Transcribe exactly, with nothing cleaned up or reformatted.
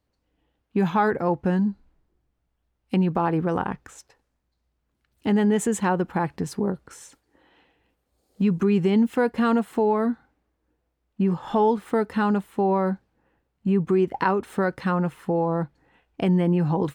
your heart open, and your body relaxed. And then this is how the practice works. You breathe in for a count of four, you hold for a count of four, you breathe out for a count of four, and then you hold